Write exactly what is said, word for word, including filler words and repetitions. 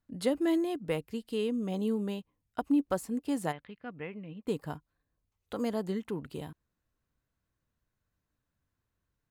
جب میں نے بیکری کے مینیو میں اپنی پسند کے ذائقے کا بریڈ نہیں دیکھا تو میرا دل ٹوٹ گیا۔